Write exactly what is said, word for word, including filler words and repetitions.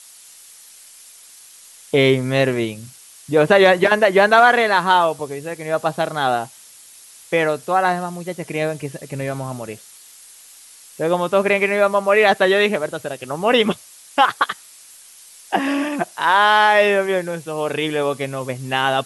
Ey, Mervin. Yo, o sea, yo, yo, anda- yo andaba relajado porque yo sabía que no iba a pasar nada. Pero todas las demás muchachas creían que, que no íbamos a morir. Entonces, como todos creían que no íbamos a morir, hasta yo dije, ¿verdad? ¿Será que no morimos? Ay, Dios mío, no, eso es horrible porque no ves nada.